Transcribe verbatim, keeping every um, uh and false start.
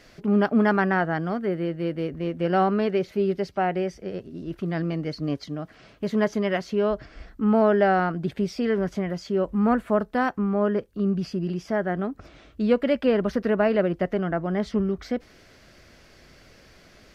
una, una manada, no?, de, de, de, de, de l'home, dels fills, dels pares eh, i finalment dels nets, no? És una generació molt uh, difícil, una generació molt forta, molt invisibilitzada, no? I jo crec que el vostre treball, la veritat, enhorabona, és un luxe.